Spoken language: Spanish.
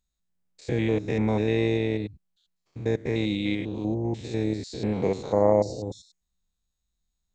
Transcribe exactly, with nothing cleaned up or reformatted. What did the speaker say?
el tema de, de pedir dulces en los casos.